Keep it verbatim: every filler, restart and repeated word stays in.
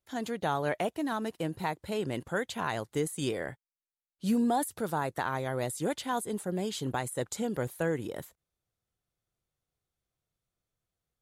one hundred dollars economic impact payment per child this year. You must provide the I R S your child's information by September thirtieth.